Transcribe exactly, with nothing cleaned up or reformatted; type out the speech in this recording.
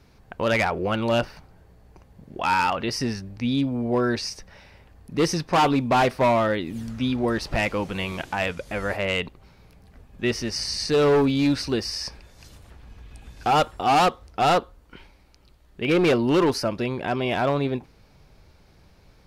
Well, I got one left. Wow, this is the worst. This is probably by far the worst pack opening I've ever had. This is so useless. Up, up, up. They gave me a little something. I mean, I don't even...